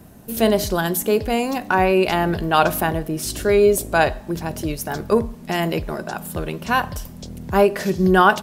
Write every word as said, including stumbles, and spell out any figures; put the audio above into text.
Finished landscaping. I am not a fan of these trees, but we've had to use them. Oh, and ignore that floating cat. I could not